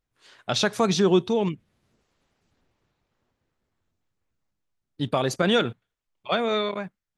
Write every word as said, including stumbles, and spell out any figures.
À chaque fois que j'y retourne, il parle espagnol. Ouais, ouais, ouais, ouais.